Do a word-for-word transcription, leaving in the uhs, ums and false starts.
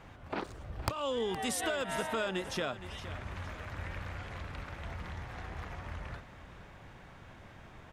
Bowl disturbs the furniture.